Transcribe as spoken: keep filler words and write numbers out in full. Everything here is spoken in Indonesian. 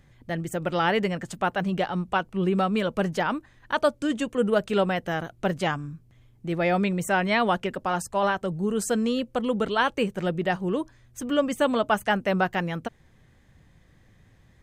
dan bisa berlari dengan kecepatan hingga empat puluh lima mil per jam atau tujuh puluh dua kilometer per jam. Di Wyoming misalnya, wakil kepala sekolah atau guru seni perlu berlatih terlebih dahulu sebelum bisa melepaskan tembakan yang tepat.